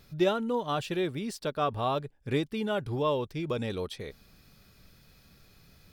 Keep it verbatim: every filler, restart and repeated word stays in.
ઉદ્યાનનો આશરે વીસ ટકા ભાગ રેતીના ઢૂવાઓથી બનેલો છે.